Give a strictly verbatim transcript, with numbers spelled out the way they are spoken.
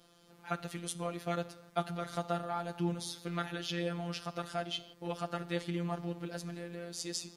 حتى في الأسبوع اللي فات أكبر خطر على تونس في المرحلة الجاية ماهوش خطر خارجي، هو خطر داخلي ومربوط بالأزمة السياسية.